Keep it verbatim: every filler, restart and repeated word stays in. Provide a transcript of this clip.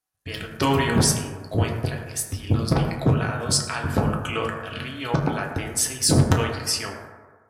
repertorio se encuentran estilos vinculados al folclore rioplatense y su proyección.